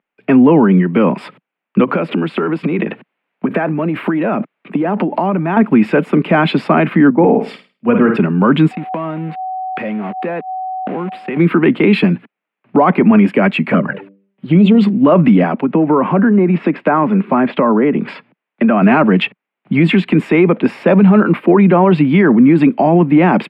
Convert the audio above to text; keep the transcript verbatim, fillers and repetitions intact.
and lowering your bills. No customer service needed. With that money freed up, the app will automatically set some cash aside for your goals, whether it's an emergency fund, paying off debt, or saving for vacation. Rocket Money's got you covered. Users love the app with over one hundred eighty-six thousand five-star ratings. And on average, users can save up to seven hundred forty dollars a year when using all of the app's